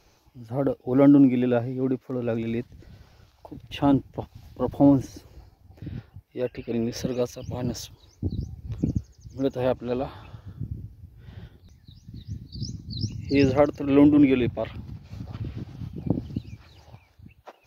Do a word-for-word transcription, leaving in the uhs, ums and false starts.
झाड ओलांडून गेलेलं आहे, एवढी फळं लागलेली आहेत. खूप छान परफॉर्मन्स या ठिकाणी निसर्गाचा पाहण्यास मिळत आहे आपल्याला. हे झाड तर लोंडून गेले पार.